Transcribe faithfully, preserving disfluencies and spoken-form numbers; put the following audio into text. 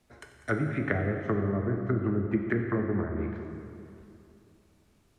Edificada sobre les restes d'un antic temple romànic.